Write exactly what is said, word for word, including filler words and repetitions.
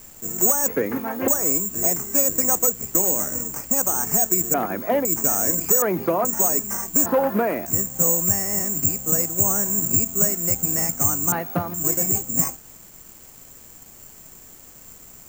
laughing, playing, and dancing up a score. Have a happy time anytime sharing songs like This Old Man. This old man, he played one, he played knick-knack on my thumb with a knick-knack.